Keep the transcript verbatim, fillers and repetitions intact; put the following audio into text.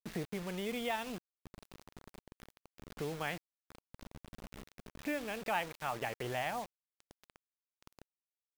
ถือพิมพ์วันนี้หรือยังรู้ไหมเรื่องนั้นกลายเป็นข่าวใหญ่ไปแล้ว